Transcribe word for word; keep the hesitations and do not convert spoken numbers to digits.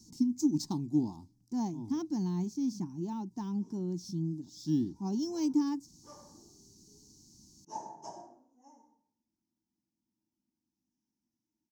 听驻唱过啊。对、哦、他本来是想要当歌星的，是哦，因为他